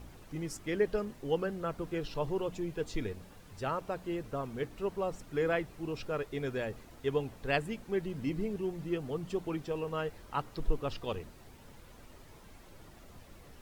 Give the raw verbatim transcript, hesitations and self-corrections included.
তিনি skeleton woman নাটকের সহ-রচয়িতা ছিলেন, যা তাকে দ্য মেট্রোপ্লাস প্লেরাইট পুরস্কার এনে দেয় এবং ট্র্যাজিকমেডি লিভিং রুম দিয়ে মঞ্চ পরিচালনায় আত্মপ্রকাশ করেন।